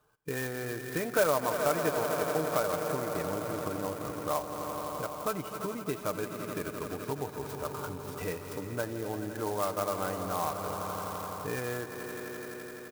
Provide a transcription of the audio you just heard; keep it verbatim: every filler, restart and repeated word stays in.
えー、前回はまあふたりで撮って今回はひとりでもう一度撮り直したんですが、やっぱりひとりで喋ってるとボソボソした感じでそんなに音量が上がらないなぁと、え